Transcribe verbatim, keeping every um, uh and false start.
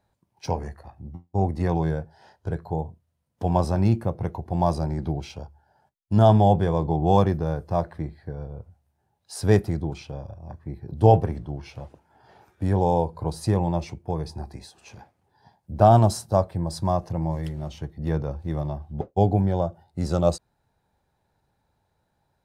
čovjeka. Bog djeluje preko pomazanika, preko pomazanih duša. Nama objava govori da je takvih e, svetih duša, takvih dobrih duša bilo kroz cijelu našu povijest na tisuće. Danas takvima smatramo i našeg djeda Ivana Bogumila i za nas